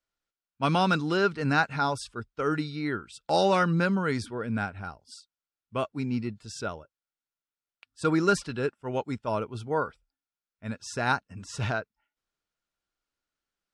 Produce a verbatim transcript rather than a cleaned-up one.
My mom had lived in that house for thirty years. All our memories were in that house, but we needed to sell it. So we listed it for what we thought it was worth, and it sat and sat